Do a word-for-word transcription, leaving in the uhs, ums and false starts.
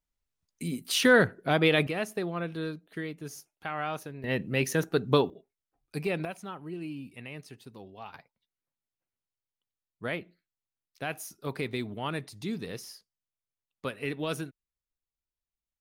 Sure. I mean, I guess they wanted to create this powerhouse, and it makes sense. But, but again, that's not really an answer to the why, right? That's okay. They wanted to do this, but it wasn't